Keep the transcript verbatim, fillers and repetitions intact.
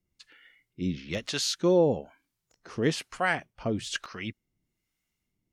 He's yet to score. Chris Pratt posts creep